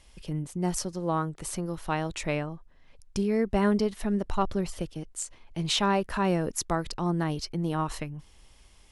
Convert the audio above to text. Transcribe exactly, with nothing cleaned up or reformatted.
Nestled along the single-file trail. Deer bounded from the poplar thickets, and shy coyotes barked all night in the offing.